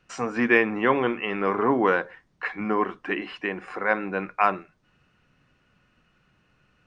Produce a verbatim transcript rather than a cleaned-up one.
Lassen Sie den Jungen in Ruhe, knurrte ich den Fremden an.